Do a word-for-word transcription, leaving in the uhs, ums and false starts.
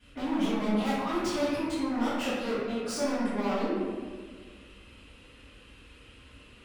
Benjamin, have I taken too much of your excellent wine?